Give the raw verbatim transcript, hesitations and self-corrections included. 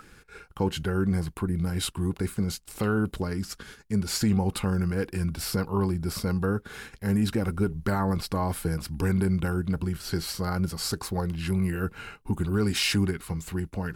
Coach Durden has a pretty nice group. They finished third place in the S E M O tournament in December, early December, and he's got a good balanced offense. Brendan Durden, I believe is his son, is a six one junior who can really shoot it from three-point